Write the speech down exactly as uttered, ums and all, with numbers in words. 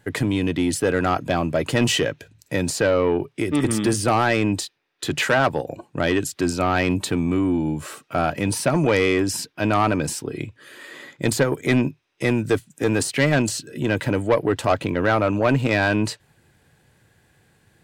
communities that are not bound by kinship. And so it, mm-hmm. it's designed to travel, right? It's designed to move uh, in some ways anonymously. And so in in the in the strands, you know, kind of what we're talking around, on one hand,